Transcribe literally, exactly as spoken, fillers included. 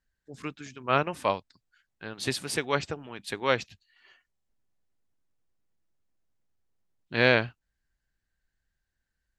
com frutos do mar não faltam. Eu não sei se você gosta muito. Você gosta? É.